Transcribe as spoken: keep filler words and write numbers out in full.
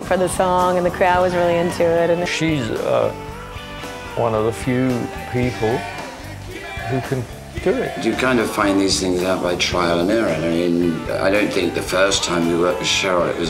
for the song, and the crowd was really into it. And she's uh, one of the few people who can do it. You kind of find these things out by trial and error. I mean, I don't think the first time we worked with Cheryl, it was